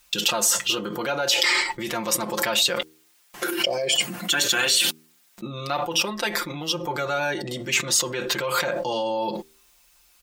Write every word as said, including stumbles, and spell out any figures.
Czas, żeby pogadać. Witam Was na podcaście. Cześć. Cześć, cześć. Na początek może pogadalibyśmy sobie trochę o